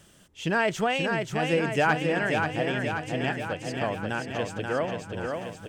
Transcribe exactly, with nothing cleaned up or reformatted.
Shania Twain, Shania Twain has a documentary heading to Netflix called Not Just a Girl.